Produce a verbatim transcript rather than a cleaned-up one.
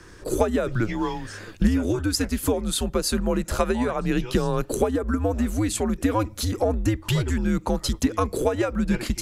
Incroyable. Les héros de cet effort ne sont pas seulement les travailleurs américains incroyablement dévoués sur le terrain qui, en dépit d'une quantité incroyable de critiques,